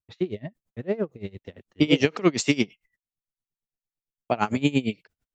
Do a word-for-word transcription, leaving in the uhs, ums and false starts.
Sí, ¿eh? Creo que te te Sí, yo creo que sí. Para mí